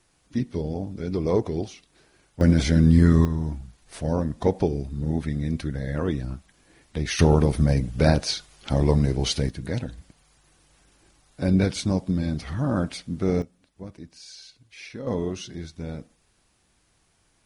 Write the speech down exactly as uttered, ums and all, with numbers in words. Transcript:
people, the, the locals, when there's a new foreign couple moving into the area, they sort of make bets how long they will stay together. And that's not meant hard, but what it shows is that